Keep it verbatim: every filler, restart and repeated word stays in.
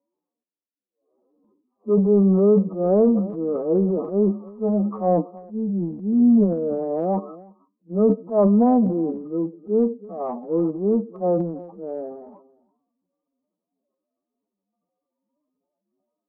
C'est des modèles de régression quantique linéaire, notamment développés par Roger Cantor.